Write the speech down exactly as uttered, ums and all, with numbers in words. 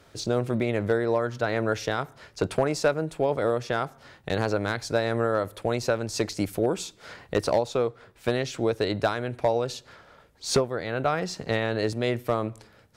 It's known for being a very large diameter shaft. It's a twenty-seven twelve arrow shaft and has a max diameter of twenty-seven sixty force. It's also finished with a diamond polish silver anodize and is made from